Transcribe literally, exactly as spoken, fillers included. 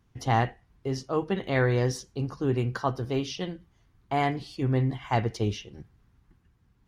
Habitat is open areas including cultivation and human habitation.